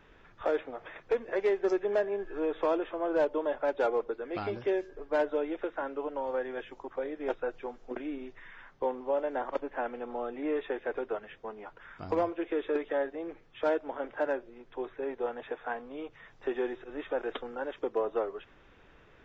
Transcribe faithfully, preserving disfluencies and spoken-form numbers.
خواهش میکنم. اگه اجازه بدید من این سوال شما رو در دو محور جواب بدم. یکی اینکه وظایف صندوق نوآوری و شکوفایی ریاست جمهوری به عنوان نهاد تامین مالی شرکت‌های دانش بنیان. خب همونجور که اشاره کردیم شاید مهمتر از توسعه دانش فنی تجاری سازیش و رسوندنش به بازار باشه.